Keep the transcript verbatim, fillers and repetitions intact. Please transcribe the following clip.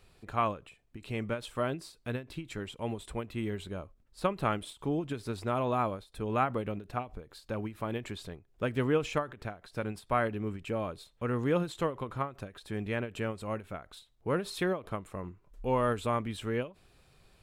in college, became best friends, and then teachers almost twenty years ago. Sometimes school just does not allow us to elaborate on the topics that we find interesting, like the real shark attacks that inspired the movie Jaws, or the real historical context to Indiana Jones artifacts. Where does cereal come from? Or are zombies real?